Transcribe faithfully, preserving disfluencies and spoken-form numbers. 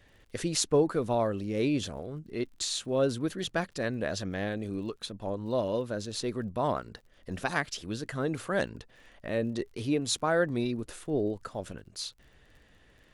If he spoke of our liaison, it was with respect and as a man who looks upon love as a sacred bond. In fact, he was a kind friend, and he inspired me with full confidence.